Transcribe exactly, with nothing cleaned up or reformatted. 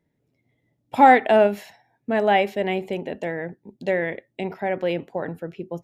part of my life, and I think that they're they're incredibly important for people